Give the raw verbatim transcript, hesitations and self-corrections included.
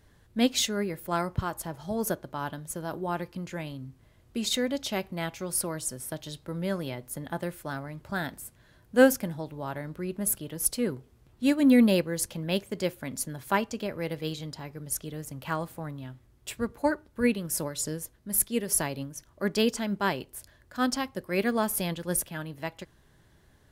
Make sure your flower pots have holes at the bottom so that water can drain. Be sure to check natural sources such as bromeliads and other flowering plants. Those can hold water and breed mosquitoes too. You and your neighbors can make the difference in the fight to get rid of Asian tiger mosquitoes in California. To report breeding sources, mosquito sightings, or daytime bites, contact the Greater Los Angeles County Vector